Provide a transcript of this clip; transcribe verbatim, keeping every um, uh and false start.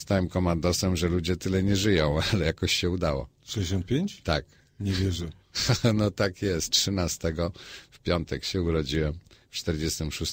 Stałem komandosem, że ludzie tyle nie żyją, ale jakoś się udało. sześćdziesiąt pięć? Tak. Nie wierzę. No tak jest. trzynastego w piątek się urodziłem w czterdziestym szóstym